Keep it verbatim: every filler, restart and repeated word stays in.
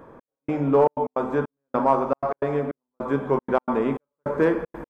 तीन लोग मस्जिद में नमाज अदा करेंगे, मस्जिद को विदा नहीं कर सकते।